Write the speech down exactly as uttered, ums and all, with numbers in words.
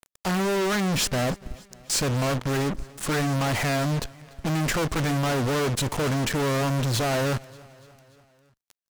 "I will arrange that," said Marguerite, freeing my hand, and interpreting my words according to her own desire.